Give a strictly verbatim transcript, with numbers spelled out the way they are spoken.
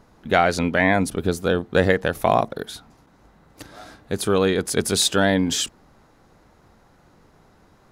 guys in bands because they they hate their fathers. It's really it's it's a strange